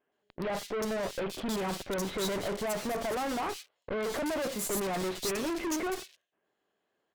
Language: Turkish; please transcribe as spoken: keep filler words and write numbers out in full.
yaptığım o ekim yaptığım şeylerin etrafına falan da e, kamera sistemi yerleştiriyorum. Çünkü